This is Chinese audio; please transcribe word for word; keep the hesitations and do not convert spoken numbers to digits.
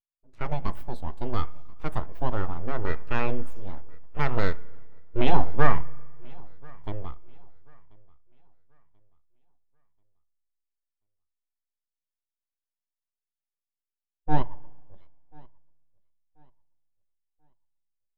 他那个厕所真的，他怎么做到的那么干净，那么没有味儿，真的。